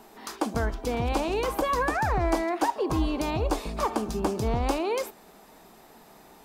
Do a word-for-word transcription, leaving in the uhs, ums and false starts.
Birthdays to her! Happy B-Day! Happy B-Day!